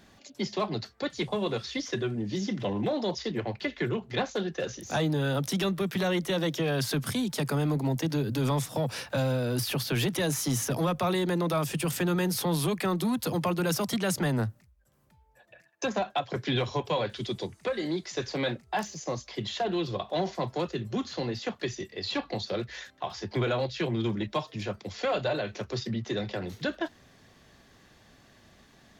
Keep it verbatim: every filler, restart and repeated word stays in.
Petite histoire, notre petit point vendeur suisse est devenu visible dans le monde entier durant quelques jours grâce à G T A six. Ah, une, un petit gain de popularité avec euh, ce prix qui a quand même augmenté de, de vingt francs euh, sur ce G T A six. On va parler maintenant d'un futur phénomène sans aucun doute. On parle de la sortie de la semaine. C'est ça, après plusieurs reports et tout autant de polémiques, cette semaine Assassin's Creed Shadows va enfin pointer le bout de son nez sur P C et sur console. Alors cette nouvelle aventure nous ouvre les portes du Japon féodal avec la possibilité d'incarner deux personnages